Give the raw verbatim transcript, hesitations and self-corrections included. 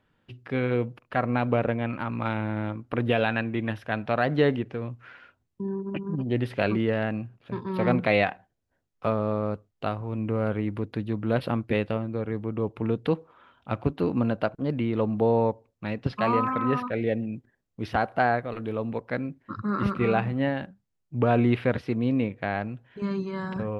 ke karena barengan sama perjalanan dinas kantor aja gitu. Hmm. Jadi sekalian. Misalkan Mm-mm. kayak eh, tahun dua ribu tujuh belas sampai tahun dua ribu dua puluh tuh aku tuh menetapnya di Lombok. Nah, itu sekalian kerja Oh, sekalian wisata. Kalau di Lombok kan mm-mm-mm. istilahnya Bali versi mini kan. Iya, iya. Gitu.